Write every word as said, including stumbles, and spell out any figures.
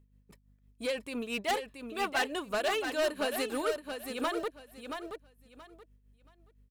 ییٚلہِ تِم لیڈر مےٚ وننہٕ ورٲے غٲر حٲضِر روٗدۍ یِمن بہٕ